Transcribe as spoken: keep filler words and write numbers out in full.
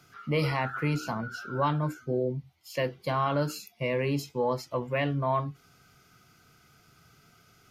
They had three sons, one of whom, Sir Charles Herries, was a well-known